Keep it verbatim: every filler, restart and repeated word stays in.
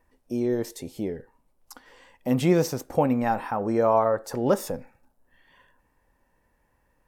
ears to hear. And Jesus is pointing out how we are to listen.